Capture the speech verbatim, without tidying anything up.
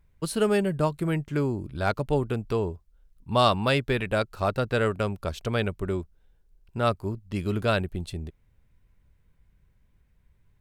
అవసరమైన డాక్యుమెంట్లు లేకపోవటంతో మా అమ్మాయి పేరిట ఖాతా తెరవటం కష్టమైనప్పుడు నాకు దిగులుగా అనిపించింది.